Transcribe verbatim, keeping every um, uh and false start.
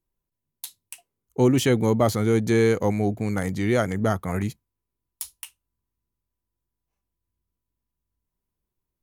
Olúṣẹ́gun Ọbásanjọ́ jẹ́ ọmọ ogun Nàìjíríà nígbà kan rí.